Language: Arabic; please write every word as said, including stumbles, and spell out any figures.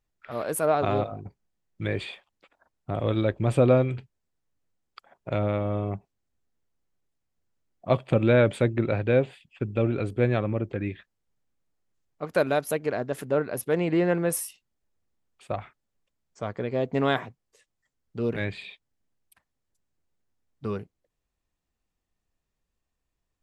اه اسال واحد غير. آه ماشي. هقول لك مثلا، آه اكتر لاعب سجل اهداف في الدوري الاسباني على مر التاريخ. اكتر لاعب سجل اهداف في الدوري الاسباني ليونيل ميسي. صح. صح، كده كده اتنين واحد. دوري. ماشي. دوري.